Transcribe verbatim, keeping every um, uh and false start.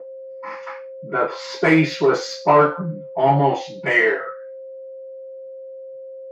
The space was Spartan, almost bare.